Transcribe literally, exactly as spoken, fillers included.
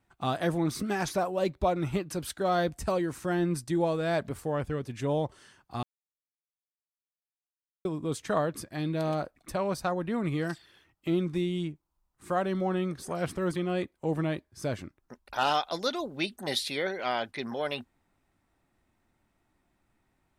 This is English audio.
Uh, everyone smash that like button, hit subscribe, tell your friends, do all that before I throw it to Joel. Uh, those charts and uh, tell us how we're doing here in the Friday morning slash Thursday night overnight session. Uh, a little weakness here. Uh, good morning.